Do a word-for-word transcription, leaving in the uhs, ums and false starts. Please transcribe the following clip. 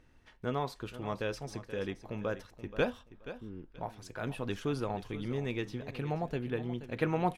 Non, non, ce que je trouve intéressant, c'est que t'es allé combattre tes peurs. Bon, enfin, c'est quand même sur des choses, entre guillemets, négatives. À quel moment t'as vu la limite ? À quel moment